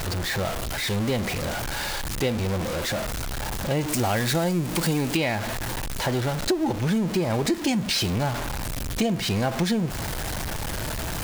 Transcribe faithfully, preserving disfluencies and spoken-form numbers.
普通车，是用电瓶的，电瓶的摩托车。哎，老人说，哎，你不可以用电啊，他就说，这我不是用电，我这电瓶啊，电瓶啊，不是用。